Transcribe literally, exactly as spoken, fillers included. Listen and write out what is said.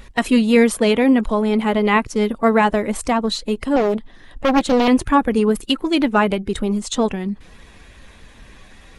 A few years later, Napoleon had enacted, or rather established, a code by which a man's property was equally divided between his children.